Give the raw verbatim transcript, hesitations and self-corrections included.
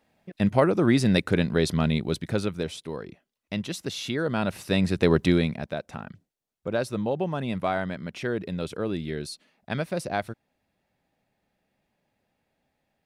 And part of the reason they couldn't raise money was because of their story and just the sheer amount of things that they were doing at that time. But as the mobile money environment matured in those early years, M F S Africa